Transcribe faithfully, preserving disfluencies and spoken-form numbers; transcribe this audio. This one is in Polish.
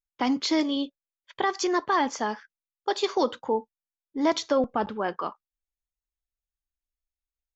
Tańczyli, wprawdzie na palcach, po cichutku, lecz do upadłego.